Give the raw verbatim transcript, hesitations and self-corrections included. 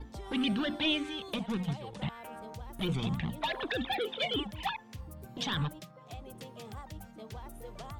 Quindi due pesi e due misure. Ad esempio, diciamo